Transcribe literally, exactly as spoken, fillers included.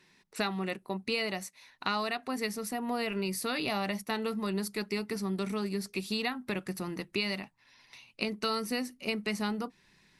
o sea, moler con piedras. Ahora pues eso se modernizó y ahora están los molinos que yo te digo que son dos rodillos que giran, pero que son de piedra. Entonces, empezando